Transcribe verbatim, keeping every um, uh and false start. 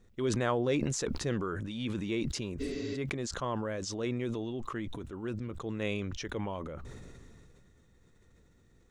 It was now late in September, the eve of the eighteenth. Dick and his comrades lay near the little creek with the rhythmical name Chickamauga.